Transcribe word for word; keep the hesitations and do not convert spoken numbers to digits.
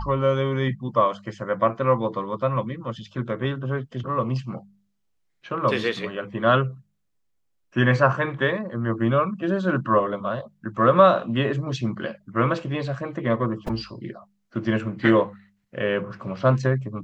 sueldo de eurodiputados que se reparten los votos, votan lo mismo. Si es que el P P y el P S O E es que son lo mismo. Son lo Sí, sí, mismo. sí. Y al final tienes a gente, en mi opinión, que ese es el problema, ¿eh? El problema vie- es muy simple. El problema es que tienes a gente que no cotiza en su vida. Tú tienes un tío, eh, pues como Sánchez, que es un